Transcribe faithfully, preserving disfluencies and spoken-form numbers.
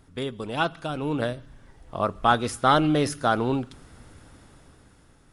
बेबुनियाद कानून है और पाकिस्तान में इस कानून